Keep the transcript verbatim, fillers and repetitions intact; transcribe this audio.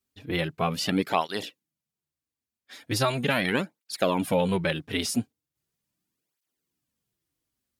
ved hjelp av kjemikalier. Hvis han greier det, skal han få Nobelprisen.